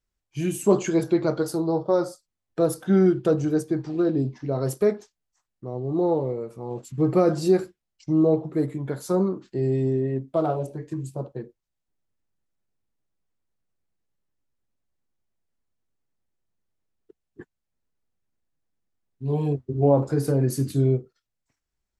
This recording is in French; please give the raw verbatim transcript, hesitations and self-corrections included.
Juste, soit tu respectes la personne d'en face parce que tu as du respect pour elle et tu la respectes. Mais à un moment, euh, enfin, tu peux pas dire je me mets en couple avec une personne et pas la respecter juste après. Non, bon, après, ça, elle essaie de se,